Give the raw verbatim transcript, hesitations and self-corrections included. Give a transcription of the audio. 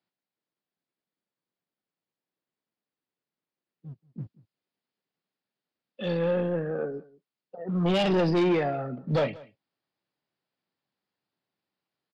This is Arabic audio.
آه، مياه غازية ضعف.